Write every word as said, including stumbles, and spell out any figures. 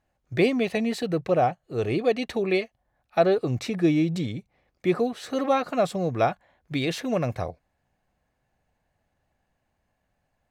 बे मेथाइनि सोदोबफोरा ओरैबादि थौले आरो ओंथि गैयै दि बेखौ सोरबा खोनासङोब्ला बेयो सोमोनांथाव।